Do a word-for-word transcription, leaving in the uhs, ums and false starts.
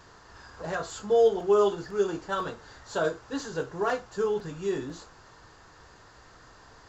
how small the world is really coming. So this is a great tool to use